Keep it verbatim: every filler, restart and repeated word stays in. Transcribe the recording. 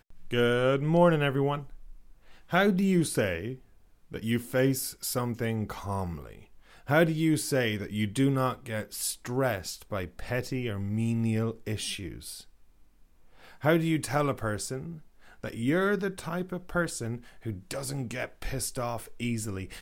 Good morning, everyone. How do you say that you face something calmly? How do you say that you do not get stressed by petty or menial issues? How do you tell a person that you're the type of person who doesn't get pissed off easily,